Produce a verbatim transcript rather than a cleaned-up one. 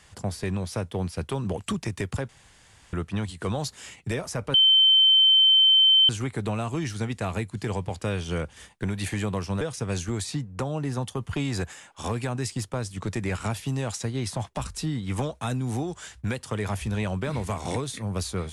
Français, non, ça tourne, ça tourne. Bon, tout était prêt. L'opinion qui commence. Et d'ailleurs, ça passe se jouer que dans la rue. Je vous invite à réécouter le reportage que nous diffusions dans le journal. Ça va se jouer aussi dans les entreprises. Regardez ce qui se passe du côté des raffineurs. Ça y est, ils sont repartis. Ils vont à nouveau mettre les raffineries en berne. On va, re, on va se